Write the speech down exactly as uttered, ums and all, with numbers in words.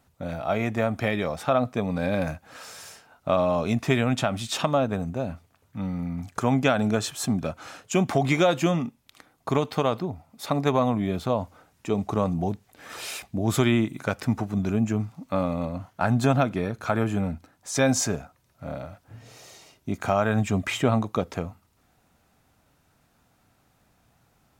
네, 아이에 대한 배려, 사랑 때문에 어, 인테리어는 잠시 참아야 되는데 음, 그런 게 아닌가 싶습니다. 좀 보기가 좀 그렇더라도 상대방을 위해서 좀 그런 모, 모서리 같은 부분들은 좀 어, 안전하게 가려주는 센스, 어, 이 가을에는 좀 필요한 것 같아요.